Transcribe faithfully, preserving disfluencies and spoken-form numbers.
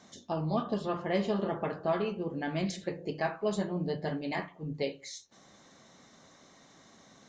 El mot es refereix al repertori d'ornaments practicables en un determinat context.